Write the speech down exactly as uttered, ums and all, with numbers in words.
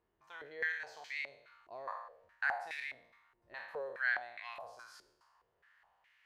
through here, this will be our activity and programming offices.